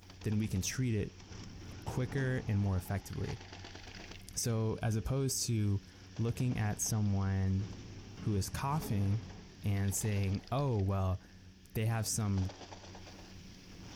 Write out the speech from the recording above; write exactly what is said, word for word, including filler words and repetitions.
then we can treat it quicker and more effectively. So as opposed to looking at someone who is coughing and saying, oh, well, they have some